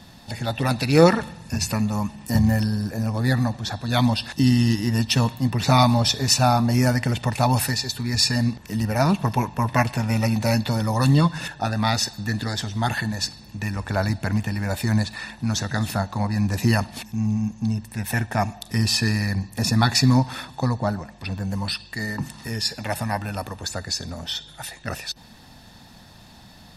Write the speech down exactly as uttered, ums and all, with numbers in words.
La legislatura anterior, estando en el, en el Gobierno, pues apoyamos y, y, de hecho, impulsábamos esa medida de que los portavoces estuviesen liberados por, por, por parte del Ayuntamiento de Logroño. Además, dentro de esos márgenes de lo que la ley permite liberaciones, no se alcanza, como bien decía, ni de cerca ese, ese máximo, con lo cual, bueno, pues entendemos que es razonable la propuesta que se nos hace. Gracias.